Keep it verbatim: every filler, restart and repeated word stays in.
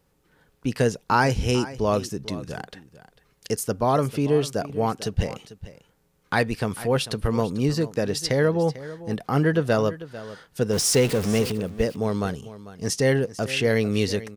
because I hate I blogs hate that do blogs that. That do that. It's the bottom it's the feeders bottom that, want, that to pay. want to pay. I become forced I become to promote forced music, to promote that, music is terrible that is terrible and underdeveloped, underdeveloped for the sake of making a bit more money, instead of sharing music